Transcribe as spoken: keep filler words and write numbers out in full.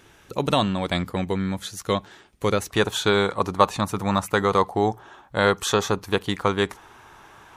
obronną ręką, bo mimo wszystko po raz pierwszy od dwa tysiące dwunastego roku przeszedł w jakiejkolwiek